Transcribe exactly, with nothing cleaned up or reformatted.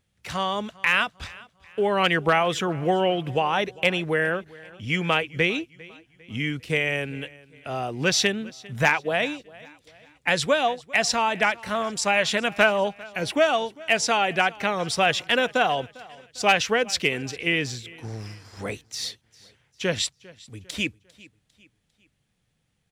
com app or on your browser worldwide, anywhere you might be. You can uh, listen that way. As well, si.com slash NFL. As well, si.com slash NFL slash Redskins is great. Just, we keep